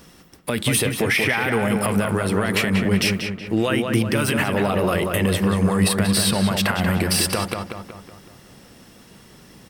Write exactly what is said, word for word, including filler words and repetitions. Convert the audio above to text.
like you like said, you foreshadowing said, of that resurrection, resurrection which light, light, he doesn't have a lot of light in his room where he spends so much time and gets stuck